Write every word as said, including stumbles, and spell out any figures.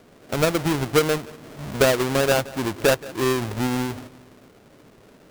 Another piece of equipment that we might ask you to check is the